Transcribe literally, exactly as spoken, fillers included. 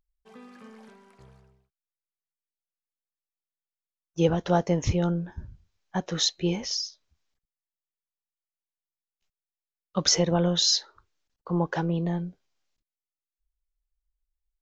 Lleva tu atención a tus pies. Obsérvalos cómo caminan.